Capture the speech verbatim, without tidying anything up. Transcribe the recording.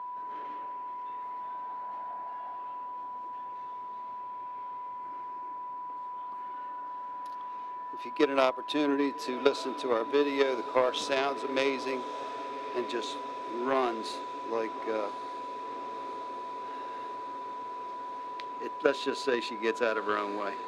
If you get an opportunity to listen to our video, the car sounds amazing and just runs like, uh, it, let's just say she gets out of her own way.